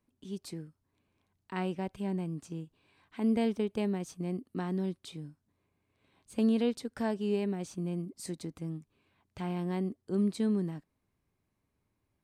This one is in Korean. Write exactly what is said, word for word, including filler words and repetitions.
이 주, 아이가 태어난 지 한 달 될 때 마시는 만월주, 생일을 축하하기 위해 마시는 수주 등 다양한 음주 문학.